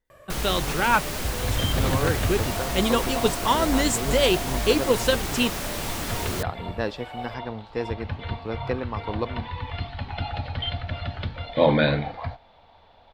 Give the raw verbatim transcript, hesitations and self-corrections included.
N F L draft very quickly. And you know, it was on this day, April seventeenth. يعني ده شايف انها حاجه ممتازه جدا. كنت بتكلم مع طلاب من Oh man.